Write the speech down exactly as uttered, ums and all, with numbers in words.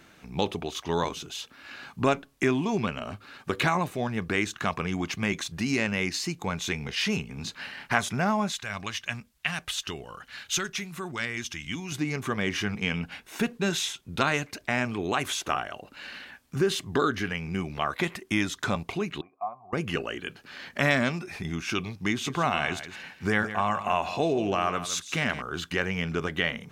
multiple sclerosis. But Illumina, the California-based company which makes D N A sequencing machines, has now established an app store searching for ways to use the information in fitness, diet, and lifestyle. This burgeoning new market is completely unregulated, and you shouldn't be surprised, there are a whole lot of scammers getting into the game.